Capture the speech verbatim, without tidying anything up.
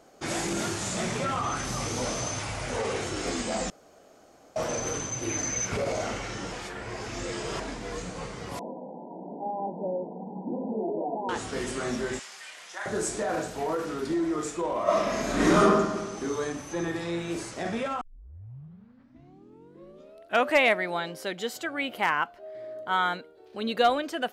Space Rangers, check the status board to review your score. To infinity and beyond. Okay, everyone. So just to recap, um, when you go into the